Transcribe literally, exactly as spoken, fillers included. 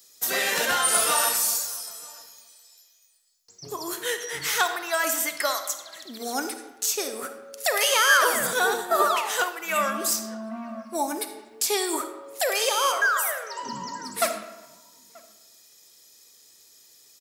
Oh, how many eyes has it got? One, two, three eyes. Oh, how many arms? One, two, three arms.